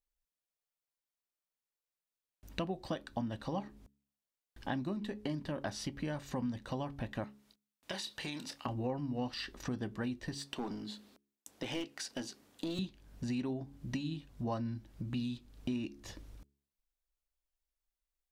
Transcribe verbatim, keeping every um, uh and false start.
Double click on the colour. I'm going to enter a sepia from the colour picker. This paints a warm wash through the brightest tones. The hex is E zero D one B eight.